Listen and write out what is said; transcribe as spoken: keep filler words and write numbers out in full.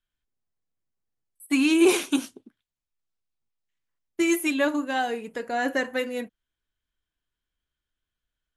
Sí, sí, sí lo he jugado y tocaba estar pendiente.